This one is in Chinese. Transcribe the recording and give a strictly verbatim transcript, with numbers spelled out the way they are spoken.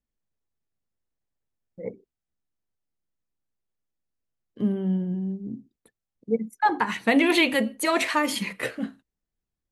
对，嗯，也算吧，反正就是一个交叉学科。